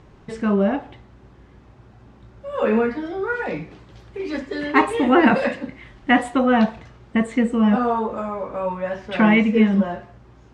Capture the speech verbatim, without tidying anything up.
Just go left. Oh, he went to the right. He just did it That's again. the left. That's the left. That's his left. Oh, oh, oh, that's right. Try it again.